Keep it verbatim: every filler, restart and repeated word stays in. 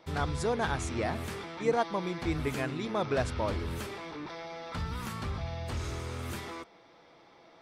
enam zona Asia, Irak memimpin dengan lima belas poin.